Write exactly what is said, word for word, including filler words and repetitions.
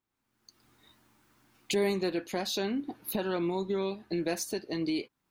During the Depression, Federal-Mogul invested in the